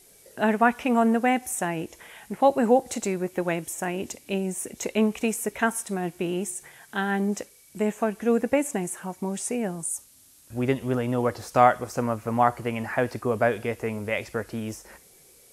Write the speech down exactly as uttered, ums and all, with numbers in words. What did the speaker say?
are working on the website. And what we hope to do with the website is to increase the customer base and therefore grow the business, have more sales. We didn't really know where to start with some of the marketing and how to go about getting the expertise.